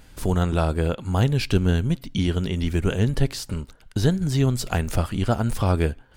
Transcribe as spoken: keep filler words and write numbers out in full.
Telefonanlage Meine Stimme mit Ihren individuellen Texten. Senden Sie uns einfach Ihre Anfrage.